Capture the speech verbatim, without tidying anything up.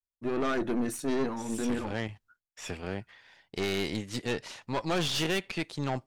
Guardiola et de Messi en C'est deux mille onze. vrai, c'est vrai. Et il dit, euh, moi, moi, je dirais que qu'ils n'ont